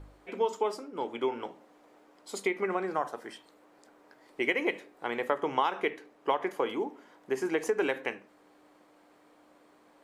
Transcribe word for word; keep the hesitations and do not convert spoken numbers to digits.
rightmost person? No, we don't know. So statement one is not sufficient. You're getting it? I mean, if I have to mark it, plot it for you, this is, let's say, the left hand.